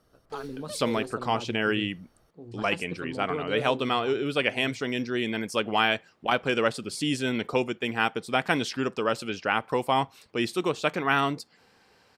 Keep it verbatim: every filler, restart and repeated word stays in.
some like precautionary leg injuries. I don't know. They held him out. It was like a hamstring injury, and then it's like, why why play the rest of the season? The COVID thing happened, so that kind of screwed up the rest of his draft profile. But he still goes second round.